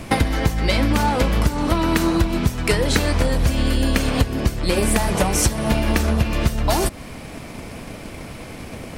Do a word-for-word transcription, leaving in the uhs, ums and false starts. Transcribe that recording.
Mets-moi au courant que je devine les attentions.